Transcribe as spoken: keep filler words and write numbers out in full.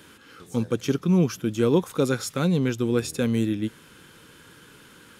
Он подчеркнул, что диалог в Казахстане между властями и религией